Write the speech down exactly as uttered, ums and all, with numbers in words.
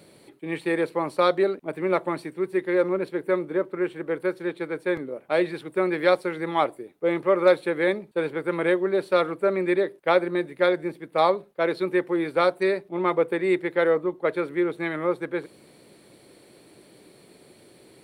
Prin niște irresponsabili, mă trimit la Constituție că nu respectăm drepturile și libertățile cetățenilor. Aici discutăm de viață și de moarte. Vă implor, dragi ceveni, să respectăm regulile, să ajutăm indirect cadre medicale din spital, care sunt epuizate în urma bătăliei pe care o duc cu acest virus nemilos de peste